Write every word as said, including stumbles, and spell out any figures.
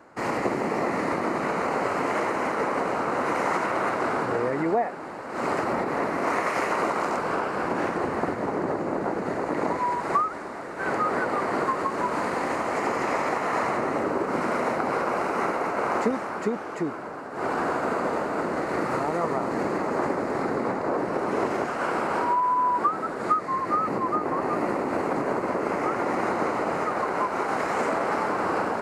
There you went. Toot, toot, toot. All around.